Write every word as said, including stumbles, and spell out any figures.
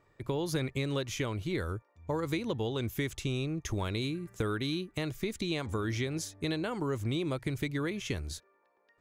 Vehicles and inlet shown here are available in fifteen, twenty, thirty, and fifty amp versions in a number of NEMA configurations.